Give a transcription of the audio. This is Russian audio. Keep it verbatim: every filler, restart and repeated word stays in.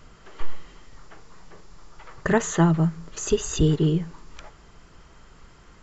красава все серии